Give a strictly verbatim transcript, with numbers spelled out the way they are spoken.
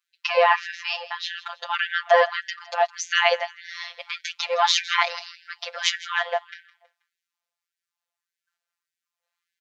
اوكي، عارفة في ايه؟ عشان كنت مرة عندها بنت كنت بعد مستعدة ان انت تجيبي مشروب حقيقي ما تجيبوش المعلب.